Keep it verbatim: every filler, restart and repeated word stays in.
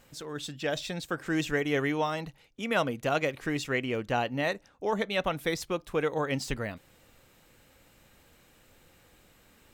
or suggestions for Cruise Radio Rewind, email me, Doug at cruise radio dot net, or hit me up on Facebook, Twitter, or Instagram.